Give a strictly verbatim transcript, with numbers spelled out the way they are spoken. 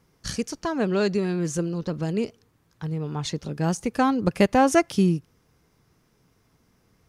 חיץ אותם, והם לא יודעים אם הם יזמנו אותה, ואני אני ממש התרגזתי כאן בקטע הזה, כי